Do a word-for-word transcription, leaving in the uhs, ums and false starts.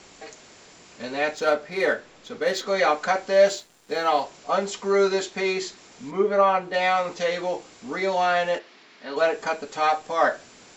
and that's up here. So basically I'll cut this, then I'll unscrew this piece, move it on down the table, realign it, and let it cut the top part.